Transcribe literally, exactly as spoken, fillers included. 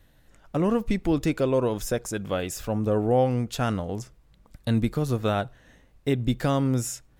A lot of people take a lot of sex advice from the wrong channels, and because of that, it becomes